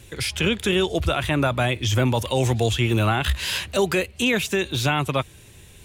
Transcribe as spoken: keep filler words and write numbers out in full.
Structureel op de agenda bij Zwembad Overbos hier in Den Haag. Elke eerste zaterdag